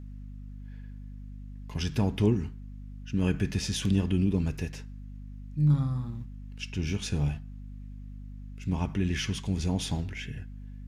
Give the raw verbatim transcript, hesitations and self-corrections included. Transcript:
Quand j'étais en tôle, je me répétais ces souvenirs de nous dans ma tête. Non. Je te jure, c'est vrai. Je me rappelais les choses qu'on faisait ensemble. J'ai,